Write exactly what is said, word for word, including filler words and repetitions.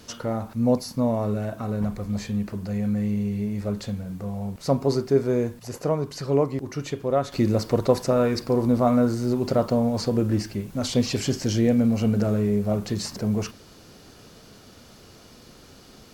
mocno, ale, ale na pewno się nie poddajemy i, i walczymy, bo są pozytywy. Ze strony psychologii uczucie porażki dla sportowca jest porównywalne z utratą osoby bliskiej. Na szczęście wszyscy żyjemy, możemy dalej walczyć z tą gorzką.